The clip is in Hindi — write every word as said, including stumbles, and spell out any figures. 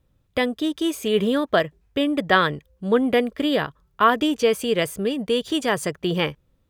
टंकी की सीढ़ियों पर पिंड दान, मुंडन क्रिया आदि जैसी रस्में देखी जा सकती हैं।